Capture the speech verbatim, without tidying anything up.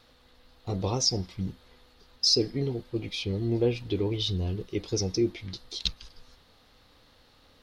À Brassempouy, seule une reproduction, moulage de l'original, est présentée au public.